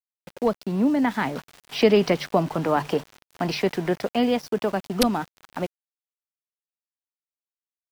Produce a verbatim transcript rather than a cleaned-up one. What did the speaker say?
kuwa kinyume na hayo, sheria itachukua mkondo wake. Mwandishi wetu Doto Elias kutoka Kigoma ame